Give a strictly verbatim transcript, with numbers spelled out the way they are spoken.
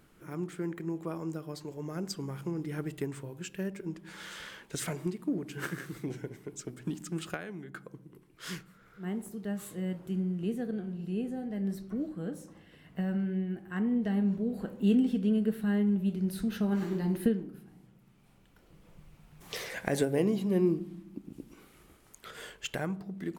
abendführend genug war, um daraus einen Roman zu machen. Und die habe ich denen vorgestellt und das fanden die gut. So bin ich zum Schreiben gekommen. Meinst du, dass äh, den Leserinnen und Lesern deines Buches ähm, an deinem Buch ähnliche Dinge gefallen, wie den Zuschauern an deinen Filmen gefallen? Also wenn ich einen Stammpublikum